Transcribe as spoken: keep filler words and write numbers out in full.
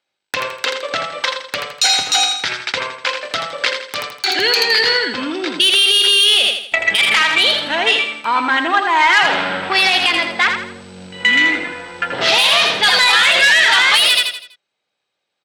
อืมดีดีดีดีงั้นตามนี้เฮ้ยออกมานวดแล้วคุยอะไรกันนะจ๊ะ